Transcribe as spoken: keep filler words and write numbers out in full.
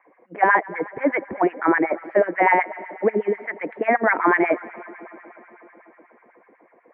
got this pivot point on it so that when you set the camera on it,